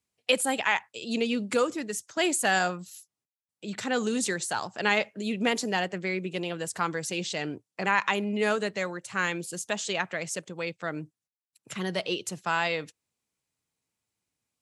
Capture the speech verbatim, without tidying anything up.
it's like, I, you know, you go through this place of, you kind of lose yourself. And I, you mentioned that at the very beginning of this conversation. And I, I know that there were times, especially after I stepped away from kind of the eight to five